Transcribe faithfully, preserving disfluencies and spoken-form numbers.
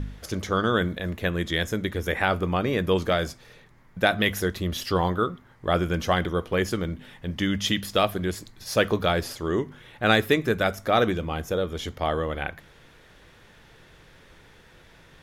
Justin Turner and, and Kenley Jansen because they have the money, and those guys, that makes their team stronger rather than trying to replace them and, and do cheap stuff and just cycle guys through. And I think that that's got to be the mindset of the Shapiro and Atkins.